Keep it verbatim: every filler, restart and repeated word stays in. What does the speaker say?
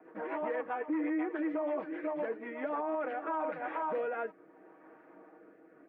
یه قدیم شو یه دیار اب دولت